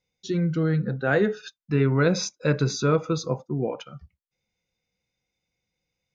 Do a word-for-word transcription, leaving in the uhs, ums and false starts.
During a dive, they rest at the surface of the water.